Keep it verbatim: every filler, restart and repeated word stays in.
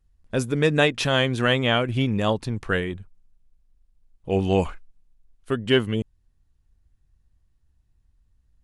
As the midnight chimes rang out, he knelt and prayed, "O Lord, forgive me."